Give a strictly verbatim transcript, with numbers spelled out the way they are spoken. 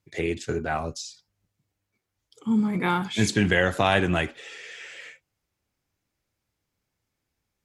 paid for the ballots. Oh my gosh. And it's been verified, and like